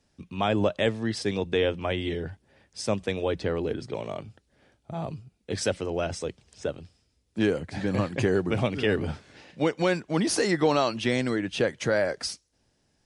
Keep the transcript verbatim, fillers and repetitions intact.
my every single day of my year, something whitetail related is going on, um, except for the last like seven. Yeah, because you've been hunting caribou. been hunting caribou. When, when when you say you're going out in January to check tracks,